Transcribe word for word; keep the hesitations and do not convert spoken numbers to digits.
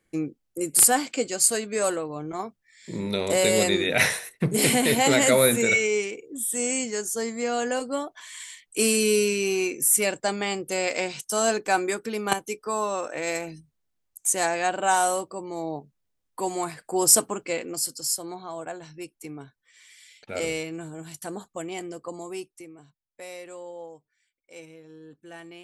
Y tú sabes que yo soy biólogo, ¿no? No tengo ni Em, idea. Me acabo de enterar. sí, sí, yo soy biólogo y ciertamente esto del cambio climático eh, se ha agarrado como, como excusa porque nosotros somos ahora las víctimas. Claro. Eh, nos, nos estamos poniendo como víctimas, pero el planeta